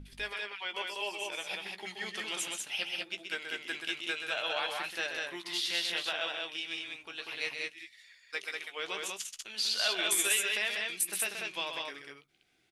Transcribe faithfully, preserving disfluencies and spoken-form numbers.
شفتها بقى الموبايلات خالص. انا بحب الكمبيوتر مثلا، بحب جدا جدا جدا بقى، وعارف انت كروت الشاشه بقى وجيمنج من كل الحاجات دي. لكن الموبايلات مش قوي، بس فاهم نستفاد من بعض كده كده.